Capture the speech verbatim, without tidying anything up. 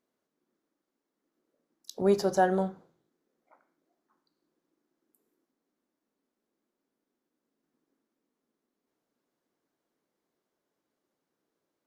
Oui, totalement.